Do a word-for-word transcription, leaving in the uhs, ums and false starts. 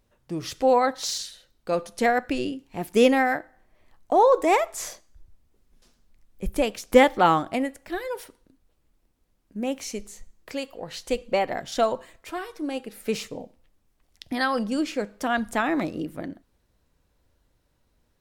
do sports, go to therapy, have dinner. All that, it takes that long, and it kind of makes it click or stick better. So try to make it visual. You know, use your time timer even.